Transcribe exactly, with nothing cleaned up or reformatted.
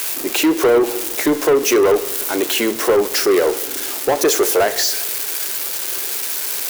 the Q Pro, Q Pro Duo and the Q Pro Trio. What this reflects